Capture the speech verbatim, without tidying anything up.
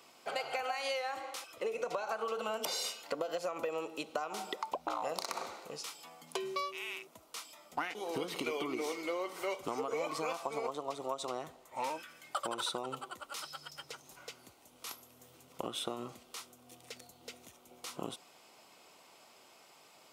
Tekan aja ya. Ini kita bakar dulu teman-teman. Kita bakar sampai hitam, kan? Yes. Terus kita tulis nomornya di sana kosong kosong kosong kosong ya. Kosong kosong.